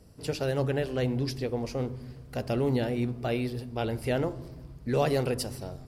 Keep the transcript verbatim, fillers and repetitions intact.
Dichosa de no tener la industria como son Cataluña y País Valenciano, lo hayan rechazado.